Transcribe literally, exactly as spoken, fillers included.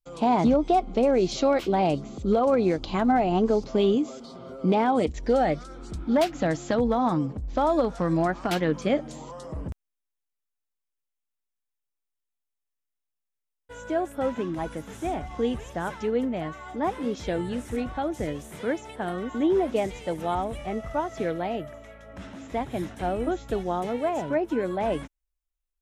head, you'll get very short legs. Lower your camera angle, please. Now it's good. Legs are so long. Follow for more photo tips. Still posing like a stick? Please stop doing this. Let me show you three poses. First pose, lean against the wall and cross your legs. Second pose, push the wall away. Spread your legs.